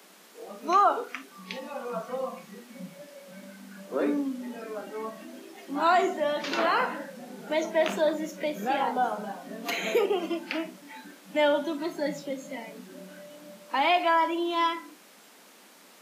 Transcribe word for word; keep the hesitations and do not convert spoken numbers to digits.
Bu. Oi? Nós outra, mas pessoas especiais. Não, não. Não, outras pessoas especiais. Aê, galerinha!